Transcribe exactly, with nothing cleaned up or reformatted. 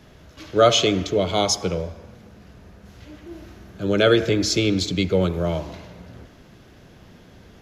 rushing to a hospital, and when everything seems to be going wrong.